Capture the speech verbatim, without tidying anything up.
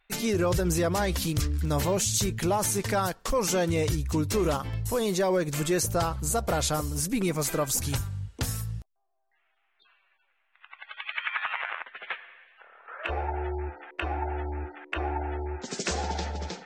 Rodem z Jamajki. Nowości, klasyka, korzenie i kultura. Poniedziałek dwudziesta. Zapraszam, Zbigniew Ostrowski.